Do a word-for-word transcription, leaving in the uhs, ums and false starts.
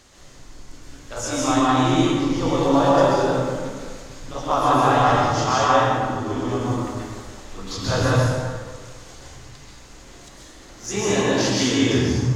dass sie mein Leben hier und heute nochmal vielleicht entscheiden, berühren und treffen. Singen entsteht